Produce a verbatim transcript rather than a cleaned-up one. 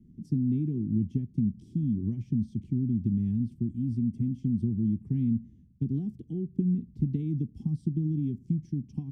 It's in NATO rejecting key Russian security demands for easing tensions over Ukraine, but left open today the possibility of future talks